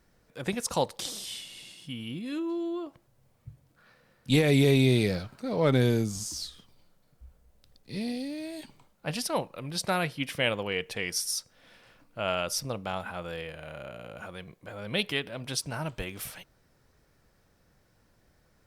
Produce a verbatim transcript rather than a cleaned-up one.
I think it's called Q. Yeah, yeah, yeah, yeah. That one is. Eh. I just don't. I'm just not a huge fan of the way it tastes. Uh, something about how they uh, how they how they make it. I'm just not a big fan.